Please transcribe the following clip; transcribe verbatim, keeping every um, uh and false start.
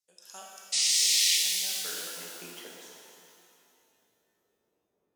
How a number of new features.